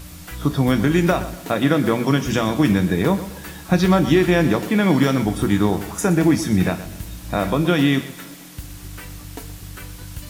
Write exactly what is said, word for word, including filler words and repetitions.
소통을 늘린다, 이런 명분을 주장하고 있는데요. 하지만 이에 대한 역기능을 우려하는 목소리도 확산되고 있습니다. 먼저 이